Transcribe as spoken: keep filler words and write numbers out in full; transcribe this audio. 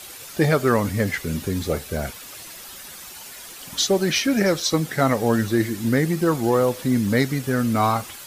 They have their own henchmen and things like that. So they should have some kind of organization. Maybe they're royalty, maybe they're not.